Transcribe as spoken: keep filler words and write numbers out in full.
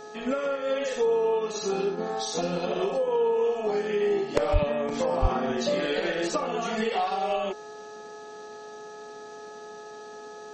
来说是舍我为养，传接上去啊。